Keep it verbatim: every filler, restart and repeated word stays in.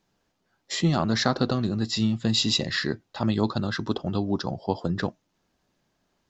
驯养的沙特灯灵的基因分析显示，它们有可能是不同的物种或混种。